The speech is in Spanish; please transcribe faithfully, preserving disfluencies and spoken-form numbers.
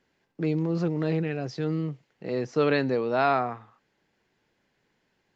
Vivimos en una generación eh, sobreendeudada